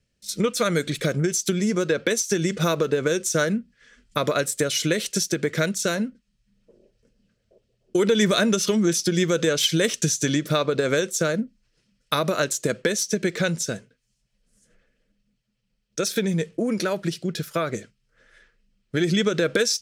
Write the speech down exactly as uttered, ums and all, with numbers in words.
Nur zwei Möglichkeiten. Willst du lieber der beste Liebhaber der Welt sein, aber als der schlechteste bekannt sein? Oder lieber andersrum, willst du lieber der schlechteste Liebhaber der Welt sein, aber als der beste bekannt sein? Das finde ich eine unglaublich gute Frage. Will ich lieber der beste